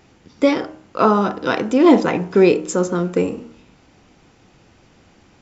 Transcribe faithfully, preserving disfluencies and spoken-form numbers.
then uh like do you have like grades or something